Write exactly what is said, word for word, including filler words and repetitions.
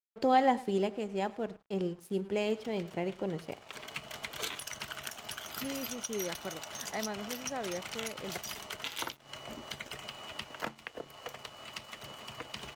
toda la fila que sea por el simple hecho de entrar y conocer. Sí, sí, sí, de acuerdo. Además, no sé si sabías que el